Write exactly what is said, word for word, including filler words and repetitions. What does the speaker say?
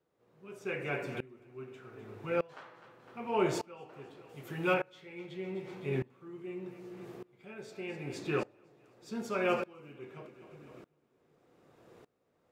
What's that got to do with wood turning? Well, I've always felt that if you're not changing and improving, you're kind of standing still. Since I uploaded a couple